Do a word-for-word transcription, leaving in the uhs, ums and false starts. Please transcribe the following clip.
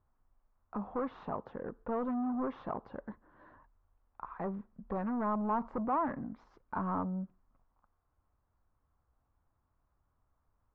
a horse shelter, building a horse shelter. I've been around lots of barns. Um,